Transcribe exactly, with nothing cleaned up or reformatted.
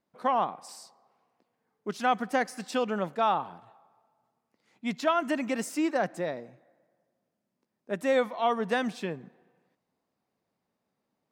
cross, which now protects the children of God. Yet John didn't get to see that day, that day of our redemption.